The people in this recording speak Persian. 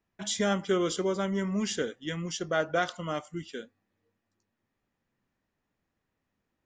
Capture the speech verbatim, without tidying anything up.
چی هم که باشه بازم یه موشه، یه موش بدبخت و مفلوکه.